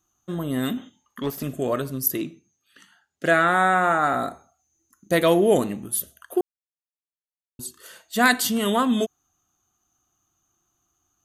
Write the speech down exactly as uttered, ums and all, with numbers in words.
da manhã, ou cinco horas, não sei, pra pegar o ônibus. Já tinha uma multa